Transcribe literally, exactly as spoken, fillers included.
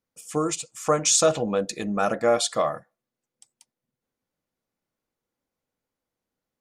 First French settlement in Madagascar.